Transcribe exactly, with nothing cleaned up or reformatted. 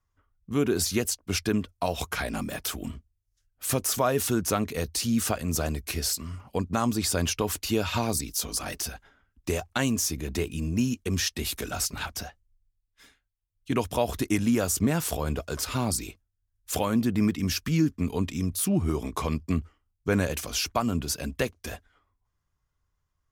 würde es jetzt bestimmt auch keiner mehr tun. Verzweifelt sank er tiefer in seine Kissen und nahm sich sein Stofftier Hasi zur Seite, der einzige, der ihn nie im Stich gelassen hatte. Jedoch brauchte Elias mehr Freunde als Hasi, Freunde, die mit ihm spielten und ihm zuhören konnten, wenn er etwas Spannendes entdeckte.